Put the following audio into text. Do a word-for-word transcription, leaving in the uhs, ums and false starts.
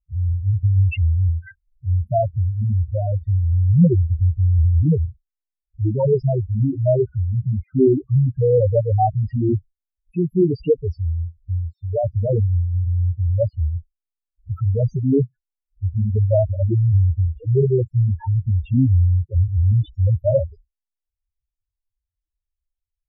You always have to meet life and you can truly unclear of whatever happened to you. Feel free to skip this one. That's together. That's right. For the rest of you, if you get back everything, a little bit of things happen to you and you need to make that.